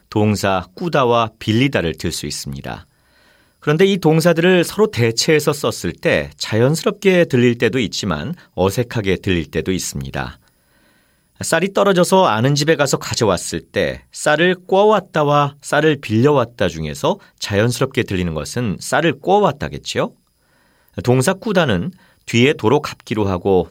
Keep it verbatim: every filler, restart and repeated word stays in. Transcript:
동사 꾸다와 빌리다를 들 수 있습니다. 그런데 이 동사들을 서로 대체해서 썼을 때 자연스럽게 들릴 때도 있지만 어색하게 들릴 때도 있습니다. 쌀이 떨어져서 아는 집에 가서 가져왔을 때 쌀을 꿔왔다와 쌀을 빌려왔다 중에서 자연스럽게 들리는 것은 쌀을 꿔왔다겠지요? 동사 꾸다는 뒤에 도로 갚기로 하고